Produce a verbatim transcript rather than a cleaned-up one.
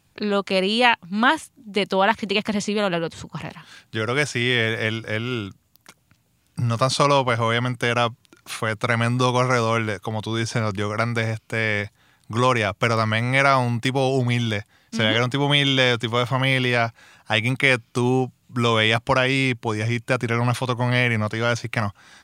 lo quería más de todas las críticas que recibió a lo largo de su carrera. Yo creo que sí, él, él, él no tan solo, pues obviamente era fue tremendo corredor, como tú dices, nos dio grandes este, glorias, pero también era un tipo humilde. Se veía uh-huh. que era un tipo humilde, un tipo de familia, alguien que tú lo veías por ahí, podías irte a tirar una foto con él y no te iba a decir que no.